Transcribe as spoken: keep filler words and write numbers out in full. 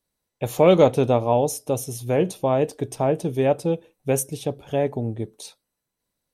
Er folgerte daraus, dass es weltweit geteilte Werte westlicher Prägung gibt.